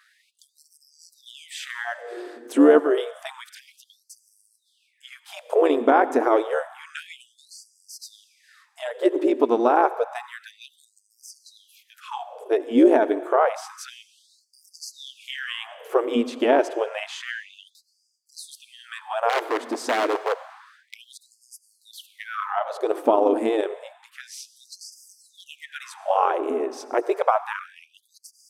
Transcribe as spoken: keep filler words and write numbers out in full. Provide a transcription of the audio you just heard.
you shared through everything we've talked about. You keep pointing back to how you're, you know you're you're getting people to laugh, but then you're delivering the message of hope that you have in Christ. And so, hearing from each guest when they share, this was the moment when I first decided what I was going to follow him, because everybody's why is. I think about that.